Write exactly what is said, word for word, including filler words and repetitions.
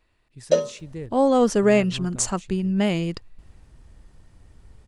He said she did. All those arrangements have been made.